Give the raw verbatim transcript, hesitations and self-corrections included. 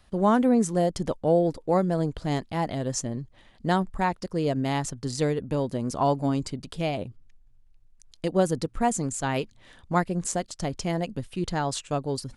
The wanderings led to the old ore milling plant at Edison, now practically a mass of deserted buildings all going to decay. It was a depressing sight, marking such titanic but futile struggles with